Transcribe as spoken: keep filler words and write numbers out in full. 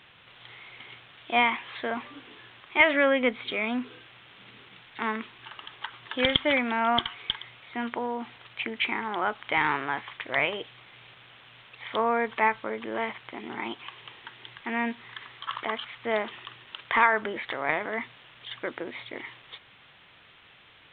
Yeah, so it has really good steering. Um, here's the remote. Simple two-channel up, down, left, right, forward, backward, left, and right. And then that's the power boost or whatever, super booster.